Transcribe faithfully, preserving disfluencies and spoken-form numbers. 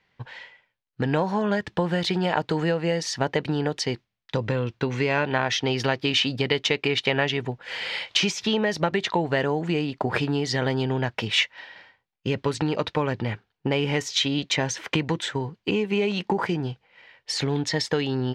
Mnoho let po Veřině a Tuviově svatební noci. To byl Tuvia, náš nejzlatější dědeček ještě naživu. Čistíme s babičkou Verou v její kuchyni zeleninu na kyš. Je pozdní odpoledne, nejhezčí čas v kibucu i v její kuchyni. Slunce stojí nízko.